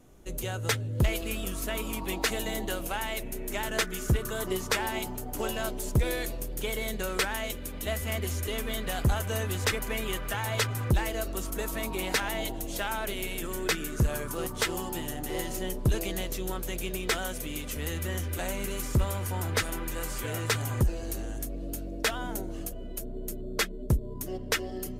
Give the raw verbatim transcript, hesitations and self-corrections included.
Together. Lately you say he been killing the vibe. Gotta be sick of this guy. Pull up skirt, get in the right. Left hand is steering, the other is gripping your thigh. Light up a spliff and get high. Shawty, you deserve what you been missing. Looking at you, I'm thinking he must be tripping. Play this song for him, tell him just listen. Don't.